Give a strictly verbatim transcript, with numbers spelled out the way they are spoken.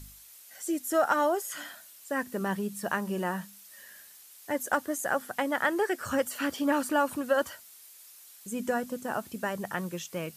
»Sieht so aus«, sagte Marie zu Angela, »als ob es auf eine andere Kreuzfahrt hinauslaufen wird.« Sie deutete auf die beiden Angestellten,